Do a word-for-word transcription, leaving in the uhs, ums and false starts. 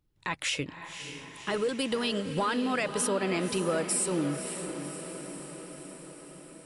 Action. I will be doing one more episode on empty words soon.